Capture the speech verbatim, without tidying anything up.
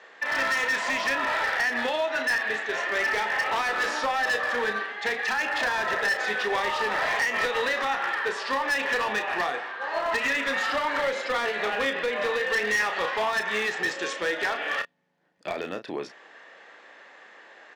their decision, and more than that, Mister Speaker, I have decided to, to take charge of that situation and deliver the strong economic growth, the even stronger Australia that we've been delivering now for five years, Mister Speaker. أعلنت وزارة